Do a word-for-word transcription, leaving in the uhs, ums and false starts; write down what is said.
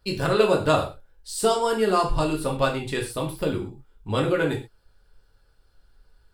ఈ ధరల వద్ద సామాన్య లాభాలు సంపాదించే సంస్థలు మనుగడని